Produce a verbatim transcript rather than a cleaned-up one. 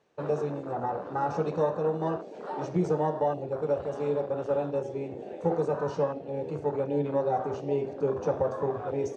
rendezvényünkre második alkalommal, és bízom abban, hogy a következő években ez a rendezvény fokozatosan ki fogja nőni magát, és még több csapat fog részt